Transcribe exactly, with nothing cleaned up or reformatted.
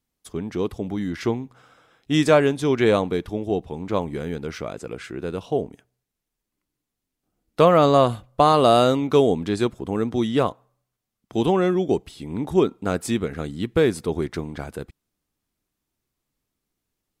存折痛不欲生，一家人就这样被通货膨胀远远地甩在了时代的后面。当然了，巴兰跟我们这些普通人不一样。普通人如果贫困，那基本上一辈子都会挣扎在